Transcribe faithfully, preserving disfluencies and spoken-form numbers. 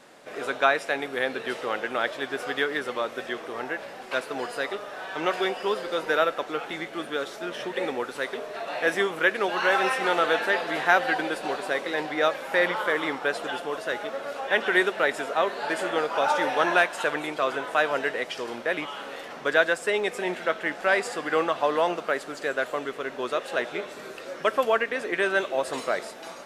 Is a guy standing behind the Duke two hundred. No, actually this video is about the Duke two hundred. That's the motorcycle. I'm not going close because there are a couple of T V crews we are still shooting the motorcycle. As you've read in Overdrive and seen on our website, we have ridden this motorcycle and we are fairly, fairly impressed with this motorcycle. And today the price is out. This is going to cost you one lakh seventeen thousand five hundred ex-showroom Delhi. Bajaj is saying it's an introductory price, so we don't know how long the price will stay at that point before it goes up slightly. But for what it is, it is an awesome price.